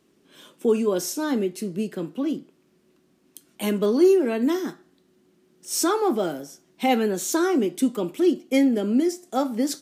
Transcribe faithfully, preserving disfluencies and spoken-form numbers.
for your assignment to be complete. And believe it or not, some of us have an assignment to complete in the midst of this